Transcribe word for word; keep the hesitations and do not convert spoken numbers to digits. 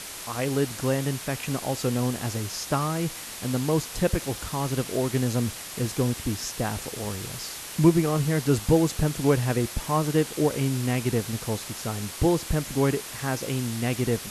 eyelid gland infection, also known as a stye, and the most typical causative organism is going to be Staph aureus. Moving on here, does bullous pemphigoid have a positive or a negative Nikolsky sign? Bullous pemphigoid has a negative